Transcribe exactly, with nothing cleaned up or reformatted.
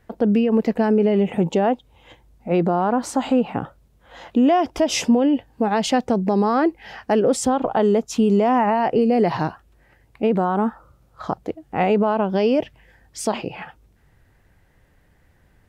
طبية متكاملة للحجاج عبارة صحيحة، لا تشمل معاشاة الضمان الأسر التي لا عائلة لها، عبارة خاطئة، عبارة غير صحيحة.